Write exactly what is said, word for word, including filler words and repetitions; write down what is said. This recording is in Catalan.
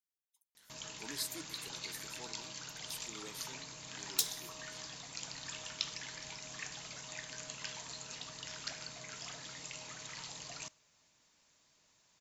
Com és típic en aquesta forma, es produeixen modulacions.